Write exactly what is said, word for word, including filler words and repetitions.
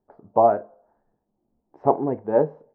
But something like this,